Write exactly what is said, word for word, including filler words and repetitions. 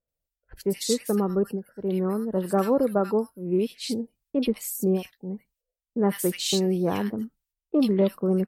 В тиши самобытных времен разговоры богов вечны и бессмертны, насыщены ядом и блеклыми